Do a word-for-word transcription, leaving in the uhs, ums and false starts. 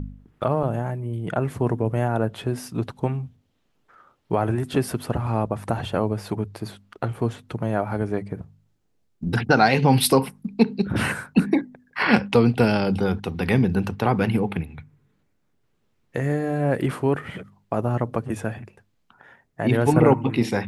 اه يعني ألف وربعمية على تشيس دوت كوم. وعلى ليه تشيس بصراحة بفتحش أوي، بس كنت ألف وستمية أو حاجة زي كده. ده ده العيب يا مصطفى. طب انت، ده طب ده جامد، ده انت بتلعب انهي اوبننج؟ ايه اي فور، بعدها ربك يسهل. ايه يعني فور مثلا. ربك يسهل.